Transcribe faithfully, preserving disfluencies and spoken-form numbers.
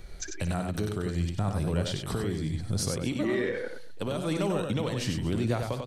and not the good crazy. Not like, oh, that shit crazy. It's like, even, yeah. But I was like, you know what? You know what industry really got fucked